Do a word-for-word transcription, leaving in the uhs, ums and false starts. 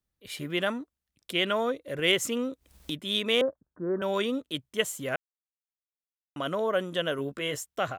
शिबिरं, केनोय् raising इतीमे canoeing इत्यस्य मनोरञ्जनरूपे स्तः।